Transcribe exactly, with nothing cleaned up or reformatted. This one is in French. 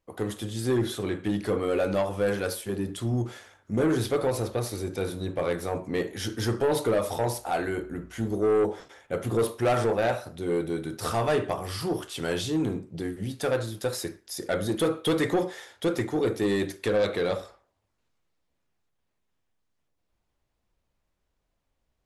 Comme je te disais, sur les pays comme euh, la Norvège, la Suède et tout, même je sais pas comment ça se passe aux États-Unis par exemple, mais je, je pense que la France a le, le plus gros, la plus grosse plage horaire de, de, de travail par jour, t'imagines? De huit heures à dix-huit heures, c'est, c'est abusé. Toi, toi, tes cours, toi, tes cours étaient de quelle heure à quelle heure?